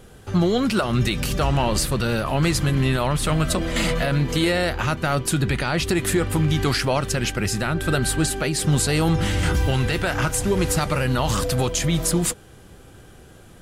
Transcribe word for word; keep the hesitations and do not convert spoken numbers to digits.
Mondlandung damals von den Amis mit Neil Armstrong und so, ähm, die hat auch zu der Begeisterung geführt von Guido Schwarz. Er ist Präsident von dem Swiss Space Museum und eben hat es nur mit selber einer Nacht, wo die Schweiz auf